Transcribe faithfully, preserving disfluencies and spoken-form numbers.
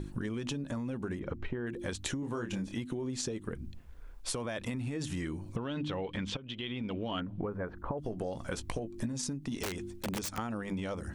religion and liberty appeared as two virgins equally sacred, so that in his view, Lorenzo, in subjugating the one, was as culpable as Pope Innocent the Eighth in dishonoring the other.